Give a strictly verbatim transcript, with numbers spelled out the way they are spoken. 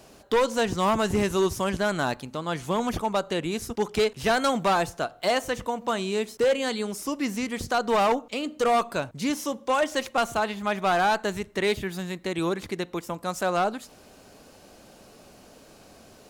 todas as normas e resoluções da ANAC. Então nós vamos combater isso, porque já não basta essas companhias terem ali um subsídio estadual em troca de supostas passagens mais baratas e trechos nos interiores que depois são cancelados.